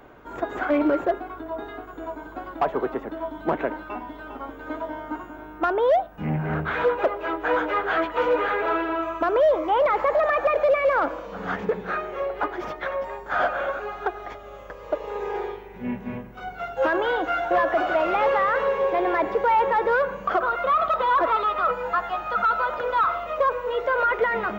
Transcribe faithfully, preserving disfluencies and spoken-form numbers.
సాయమా sir? Ashok వచ్చేసాడు, మాట్లాడు. Mummy mummy నేను అశోక్తో మాట్లాడుతున్నాను. మమ్మీ నువ్వు అక్కడికి వెళ్ళాక నన్ను మర్చిపోయా కాదు. నీతో మాట్లాడినా